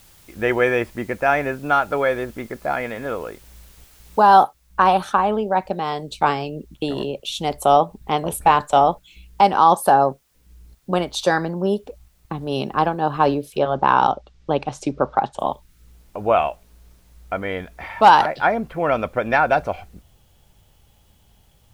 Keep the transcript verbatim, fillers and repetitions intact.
the way they speak Italian is not the way they speak Italian in Italy. Well, I highly recommend trying the schnitzel and the okay. spatzel. And also, when it's German week, I mean, I don't know how you feel about like a super pretzel. Well, I mean, but I, I am torn on the pre- now. That's a